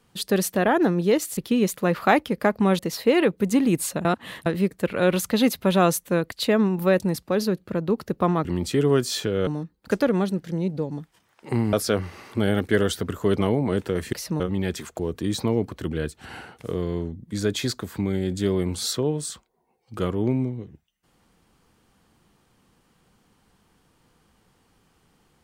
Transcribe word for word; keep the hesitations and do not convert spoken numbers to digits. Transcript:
что ресторанам есть такие есть лайфхаки, как можно в этой сфере поделиться. Виктор, расскажите, пожалуйста, к чем вы это использовать продукты по комментировать, которые можно применить дома. Наверное, первое, что приходит на ум, это менять их в код и снова употреблять. Из очистков мы делаем соус, гарум.